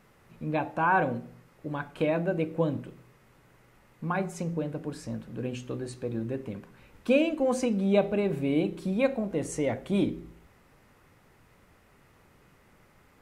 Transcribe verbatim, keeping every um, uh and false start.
engataram uma queda de quanto? Mais de cinquenta por cento durante todo esse período de tempo. Quem conseguia prever que ia acontecer aqui